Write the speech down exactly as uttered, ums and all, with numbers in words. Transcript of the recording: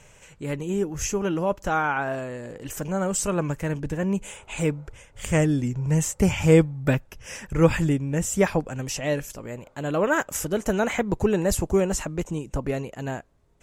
يعني ايه. والشغل اللي هو بتاع الفنانه يسرا لما كانت بتغني حب خلي الناس تحبك روح للناس يا حب. انا مش عارف طب يعني انا لو انا فضلت ان انا احب كل الناس وكل الناس حبتني طب يعني انا